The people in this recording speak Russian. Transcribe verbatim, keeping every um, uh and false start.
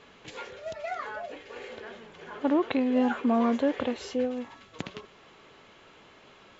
руки вверх молодой красивый